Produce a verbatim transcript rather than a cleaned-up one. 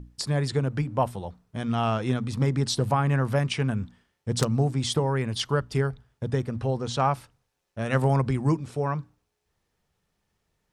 Cincinnati's going to beat Buffalo. And, uh, you know, maybe it's divine intervention and it's a movie story and a script here that they can pull this off. And everyone will be rooting for them.